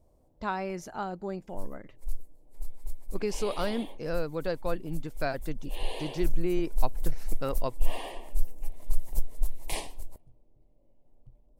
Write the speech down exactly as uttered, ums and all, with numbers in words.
ties uh, going forward? Okay, so I am uh, what I call indefatigably optim- uh, op-